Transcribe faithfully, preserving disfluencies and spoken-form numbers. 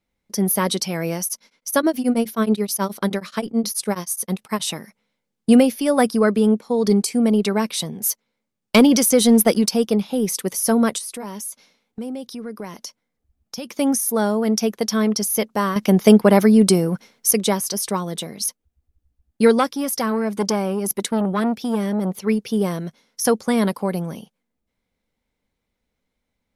In Sagittarius, some of you may find yourself under heightened stress and pressure. You may feel like you are being pulled in too many directions. Any decisions that you take in haste with so much stress may make you regret. Take things slow and take the time to sit back and think whatever you do, suggest astrologers. Your luckiest hour of the day is between one p m and three p m, so plan accordingly.